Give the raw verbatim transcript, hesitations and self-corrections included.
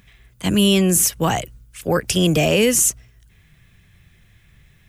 That means, what, fourteen days?